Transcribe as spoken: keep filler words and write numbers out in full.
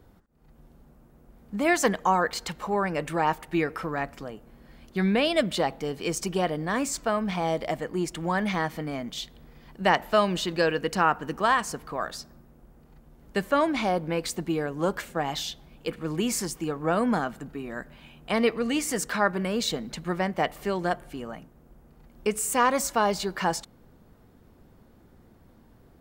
There's an art to pouring a draft beer correctly. Your main objective is to get a nice foam head of at least one half an inch. That foam should go to the top of the glass, of course. The foam head makes the beer look fresh, it releases the aroma of the beer, and it releases carbonation to prevent that filled up feeling. It satisfies your customer